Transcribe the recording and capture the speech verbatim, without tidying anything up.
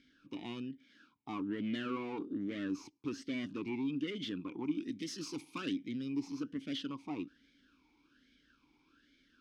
the end. Uh, Romero was pissed off that he didn't engage him. But what do you? This is a fight. I mean, this is a professional fight.